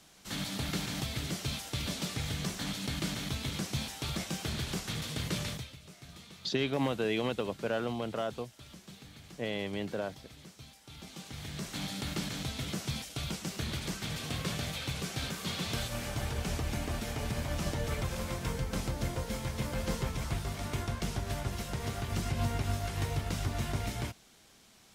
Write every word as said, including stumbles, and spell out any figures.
Sí, como te digo, me tocó esperarlo un buen rato eh, mientras...